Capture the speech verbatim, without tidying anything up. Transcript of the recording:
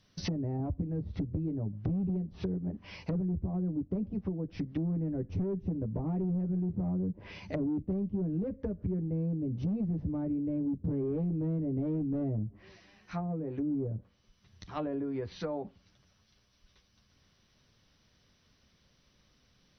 and helping us to be an obedient servant. Heavenly Father, we thank you for what you're doing in our church and the body, Heavenly Father. And we thank you and lift up your name. In Jesus' mighty name we pray. Amen and amen. Hallelujah. Hallelujah. So,